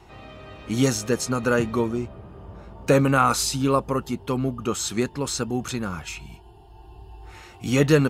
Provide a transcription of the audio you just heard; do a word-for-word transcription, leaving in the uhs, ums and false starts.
Jezdec na Draigovi, temná síla proti tomu, kdo světlo sebou přináší. Jeden